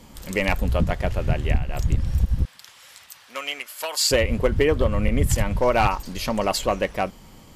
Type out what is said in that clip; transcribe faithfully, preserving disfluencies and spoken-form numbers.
viene appunto attaccata dagli arabi. Non in, forse in quel periodo non inizia ancora, diciamo, la sua decadenza,